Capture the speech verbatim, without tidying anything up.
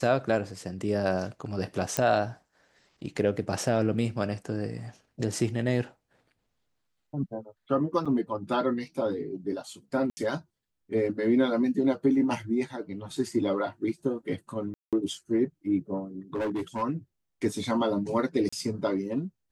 estaba, claro, se sentía como desplazada. Y creo que pasaba lo mismo en esto de, del cisne negro. Claro. Yo a mí cuando me contaron esta de, de la sustancia, eh, me vino a la mente una peli más vieja que no sé si la habrás visto, que es con Bruce Fripp y con Goldie Hawn, que se llama La muerte le sienta bien.